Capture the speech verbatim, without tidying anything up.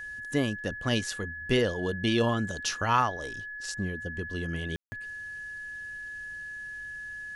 think the place for Bill would be on the trolley, sneered the bibliomaniac.